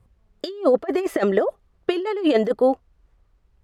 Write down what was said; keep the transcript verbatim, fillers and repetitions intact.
ఈ ఉపదేశంలో పిల్లలు ఎందుకు?